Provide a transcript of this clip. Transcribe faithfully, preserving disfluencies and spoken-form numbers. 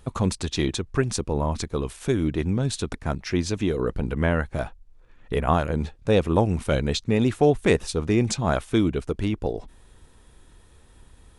constitute a principal article of food in most of the countries of Europe and America. In Ireland, they have long furnished nearly four-fifths of the entire food of the people.